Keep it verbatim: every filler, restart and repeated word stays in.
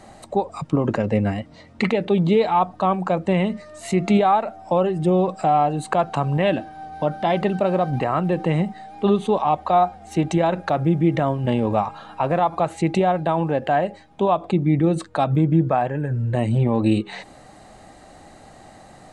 को अपलोड कर देना है। ठीक है, तो ये आप काम करते हैं सी टी आर और जो आ, उसका थंबनेल और टाइटल पर अगर आप ध्यान देते हैं तो दोस्तों आपका सी टी आर कभी भी डाउन नहीं होगा। अगर आपका सी टी आर डाउन रहता है तो आपकी वीडियोज़ कभी भी वायरल नहीं होगी।